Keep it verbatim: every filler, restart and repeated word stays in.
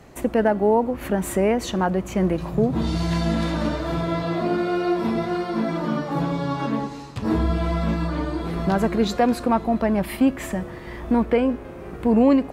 Esse pedagogo francês chamado Etienne Decroux nós acreditamos que uma companhia fixa não tem por único